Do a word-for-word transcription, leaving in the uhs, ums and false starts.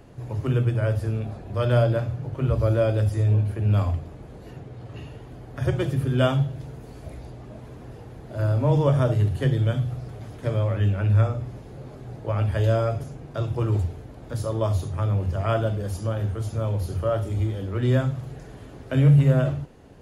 وكل بدعة ضلالة وكل ضلالة في النار. أحبتي في الله، موضوع هذه الكلمة كما أعلن عنها وعن حياة القلوب. أسأل الله سبحانه وتعالى بأسمائه الحسنى وصفاته العليا أن يحيي